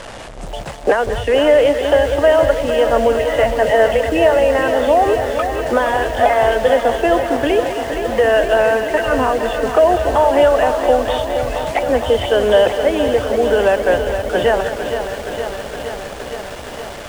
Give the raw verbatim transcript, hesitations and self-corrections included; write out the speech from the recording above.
Nou, de sfeer is uh, geweldig hier, uh, moet ik zeggen. Uh, het ligt niet alleen aan de zon, maar uh, er is al veel publiek. De uh, kraamhouders verkopen al heel erg goed. En het is een uh, hele gemoedelijke, gezellige